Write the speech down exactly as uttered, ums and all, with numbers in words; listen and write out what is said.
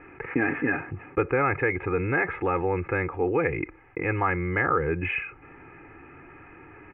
Yeah, yeah. But then I take it to the next level and think, well, wait, in my marriage,